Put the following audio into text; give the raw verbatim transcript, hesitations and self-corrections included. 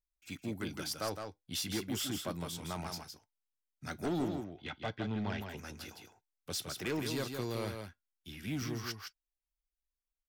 Уголь достал и себе усы под носом намазал. На голову я папину майку надел. Посмотрел в зеркало и вижу, что